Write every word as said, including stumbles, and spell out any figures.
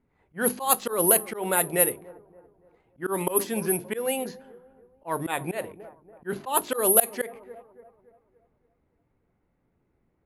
Your thoughts are electromagnetic. Your emotions and feelings are magnetic. Your thoughts are electric.